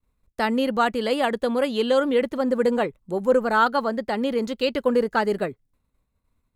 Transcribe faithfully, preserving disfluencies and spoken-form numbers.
தண்ணீர் பாட்டிலை அடுத்த முறை எல்லோரும் எடுத்து வந்து விடுங்கள். ஒவ்வொருவராக வந்து தண்ணீர் என்று கேட்டுக் கொண்டிருக்காதீர்கள்.